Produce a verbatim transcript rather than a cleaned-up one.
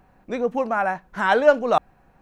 นี่กูพูดมาอะไรหาเรื่องกูเหรอ